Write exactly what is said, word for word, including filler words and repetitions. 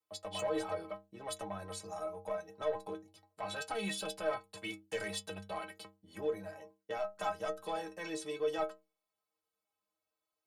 Se on ihan hyvä. Ilmasta mainostellaan koko ajan, no mut kuitenkin. Vasesta hissasta ja Twitteristä nyt ainakin. Juuri näin. Ja tää jatkoi edellisviikon jak...